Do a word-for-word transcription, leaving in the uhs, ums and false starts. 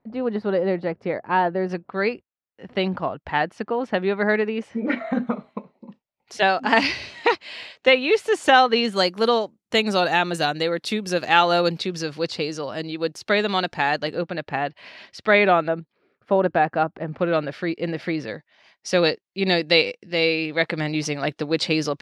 I do just want to interject here. Uh, there's a great thing called padsicles. Have you ever heard of these? So uh, they used to sell these like little things on Amazon. They were tubes of aloe and tubes of witch hazel, and you would spray them on a pad, like open a pad, spray it on them, fold it back up, and put it on the free in the freezer. So it, you know, they they recommend using like the witch hazel